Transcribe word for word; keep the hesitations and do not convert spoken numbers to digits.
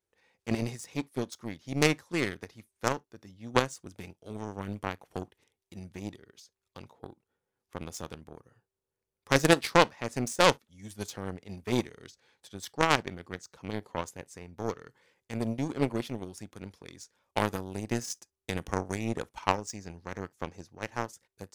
and in his hate-filled screed, he made clear that he felt that the U S was being overrun by, quote, invaders, unquote, from the southern border. President Trump has himself used the term invaders to describe immigrants coming across that same border, and the new immigration rules he put in place are the latest in a parade of policies and rhetoric from his White House that